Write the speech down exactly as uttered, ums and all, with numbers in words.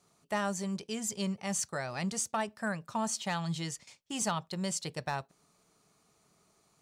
thousand is in escrow, and despite current cost challenges, he's optimistic about